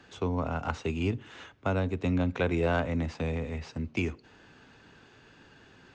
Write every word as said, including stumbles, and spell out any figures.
paso a, a seguir para que tengan claridad en ese eh, sentido.